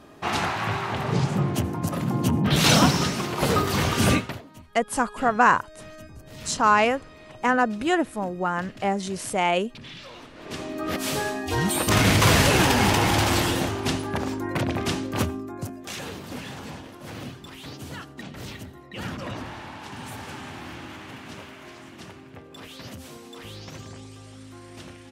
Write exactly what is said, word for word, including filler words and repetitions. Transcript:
It's a cravat. Child, and a beautiful one, as you say.